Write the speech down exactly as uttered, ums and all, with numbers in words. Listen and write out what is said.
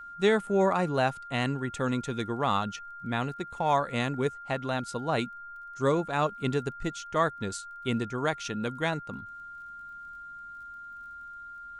Therefore, I left and, returning to the garage, mounted the car and, with headlamps alight, drove out into the pitch darkness in the direction of Grantham.